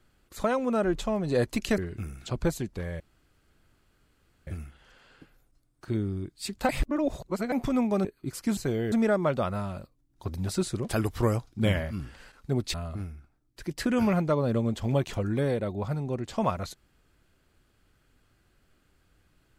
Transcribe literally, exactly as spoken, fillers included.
서양 문화를 처음 이제 에티켓을 음. 접했을 때, 음. 그, 식탁 해로 세강 푸는 거는 익스큐스를, 스미란 말도 안 하거든요, 스스로. 잘도 풀어요? 네. 음. 근데 뭐, 아, 음. 특히 트름을 한다거나 이런 건 정말 결례라고 하는 거를 처음 알았어요.